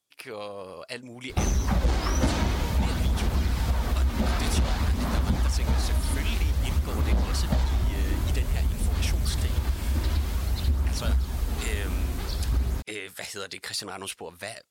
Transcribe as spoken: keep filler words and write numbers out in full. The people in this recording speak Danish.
og alt muligt andet. Og, og det tror jeg, at der er mange, der tænker, selvfølgelig indgår det også i, øh, i den her informationskrig. Altså, øh, øh, hvad hedder det, Christian Randum spurgte, hvad,